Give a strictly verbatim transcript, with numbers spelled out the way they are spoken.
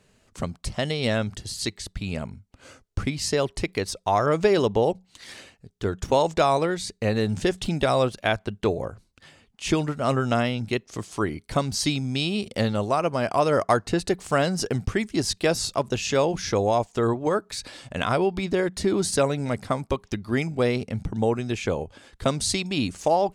from ten a.m. to six p.m. Pre-sale tickets are available. They're twelve dollars and then fifteen dollars at the door. Children under nine get for free. Come see me and a lot of my other artistic friends and previous guests of the show show off their works, and I will be there too, selling my comic book The Green Way and promoting the show. Come see me, Fall